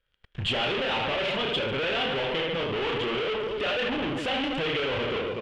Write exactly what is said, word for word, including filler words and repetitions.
જ્યારે મેં આકાશમાં ચંદ્રયાન રોકેટનો દોર જોયો ત્યારે હું ઉત્સાહિત થઈ ગયો હતો.